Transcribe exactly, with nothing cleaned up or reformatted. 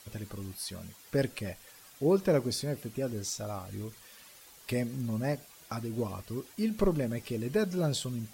le produzioni, perché oltre alla questione effettiva del salario che non è adeguato, il problema è che le deadline sono